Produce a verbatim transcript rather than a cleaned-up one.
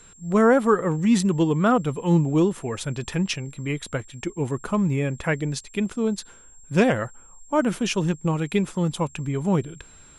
wherever a reasonable amount of own will force and attention can be expected to overcome the antagonistic influence, there artificial hypnotic influence ought to be avoided.